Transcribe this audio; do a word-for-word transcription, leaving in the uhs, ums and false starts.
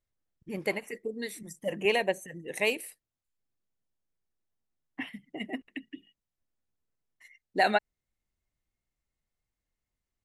انت نفسك تكون مش مسترجله بس خايف. لا ما